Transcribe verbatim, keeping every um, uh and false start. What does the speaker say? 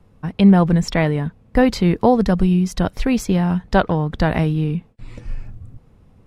in Melbourne, Australia. Go to all the w's dot three c r dot org dot a u.